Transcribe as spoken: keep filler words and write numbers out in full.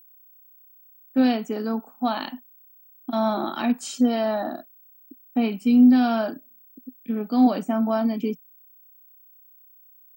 对，节奏快。嗯，而且北京的就是跟我相关的这